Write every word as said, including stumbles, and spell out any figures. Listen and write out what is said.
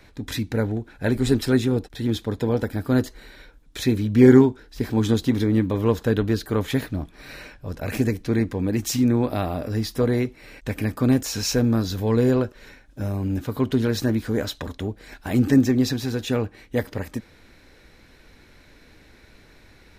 tu přípravu. A jelikož jsem celý život předtím sportoval, tak nakonec při výběru z těch možností, protože mě bavilo v té době skoro všechno, od architektury po medicínu a historii, tak nakonec jsem zvolil um, fakultu tělesné výchovy a sportu a intenzivně jsem se začal jak praktikovat,